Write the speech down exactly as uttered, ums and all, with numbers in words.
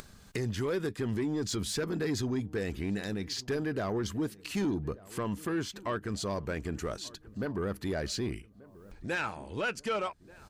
Enjoy the convenience of seven days a week banking and extended hours with Cube from First Arkansas Bank and Trust. Member F D I C. Now, let's go to